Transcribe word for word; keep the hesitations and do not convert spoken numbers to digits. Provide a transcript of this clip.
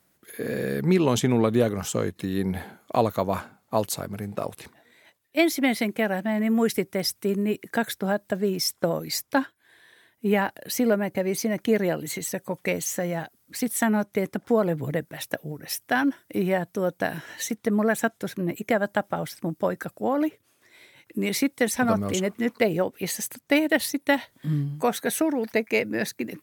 milloin sinulla diagnosoitiin alkava Alzheimerin tauti? Ensimmäisen kerran menin muistitestiin niin kaksituhattaviisitoista ja silloin mä kävin siinä kirjallisissa kokeissa ja sitten sanottiin, että puolen vuoden päästä uudestaan. Ja tuota, sitten mulla sattui sellainen ikävä tapaus, että mun poika kuoli. Niin sitten sanottiin, että nyt ei ole viisasta tehdä sitä, mm. koska suru tekee myöskin, että